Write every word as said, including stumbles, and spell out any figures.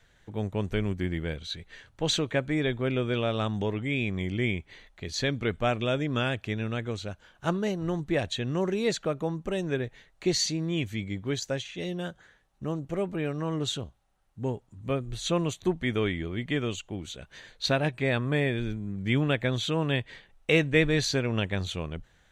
con contenuti diversi. Posso capire quello della Lamborghini lì, che sempre parla di macchine, una cosa a me non piace, non riesco a comprendere che significhi questa scena, non proprio non lo so. Boh, sono stupido io, vi chiedo scusa. Sarà che a me di una canzone e deve essere una canzone.